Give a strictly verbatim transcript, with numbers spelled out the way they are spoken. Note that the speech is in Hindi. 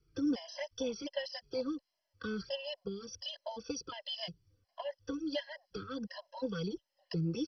तुम ऐसा कैसे कर सकते हो? आखिर ये बॉस की ऑफिस पार्टी है और तुम यहाँ दाग धब्बों वाली गंदी